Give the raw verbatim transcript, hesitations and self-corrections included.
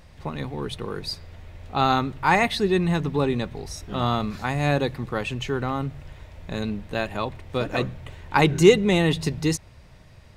Plenty of horror stories. Um, I actually didn't have the bloody nipples. Um, I had a compression shirt on, and that helped. But I, I did manage to dis.